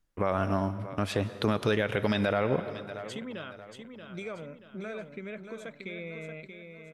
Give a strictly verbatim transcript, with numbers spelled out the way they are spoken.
Va, no, no sé. ¿Tú me podrías recomendar algo? Sí, mira, digamos, una de las primeras cosas que,